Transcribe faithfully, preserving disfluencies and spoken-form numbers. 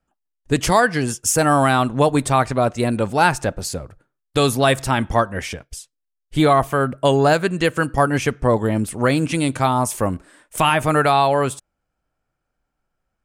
The charges center around what we talked about at the end of last episode, those lifetime partnerships. He offered eleven different partnership programs ranging in cost from five hundred dollars